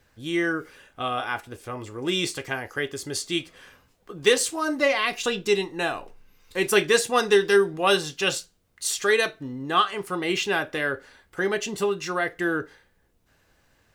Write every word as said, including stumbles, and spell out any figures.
year uh, after the film's release to kind of create this mystique. This one, they actually didn't know. It's like this one, there there was just straight up not information out there pretty much until the director